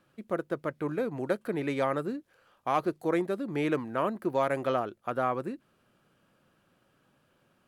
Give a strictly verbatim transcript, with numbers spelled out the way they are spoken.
படுத்தப்பட்டுள்ள முடக்க நிலையானது ஆக குறைந்தது மேலும் நான்கு வாரங்களால் அதாவது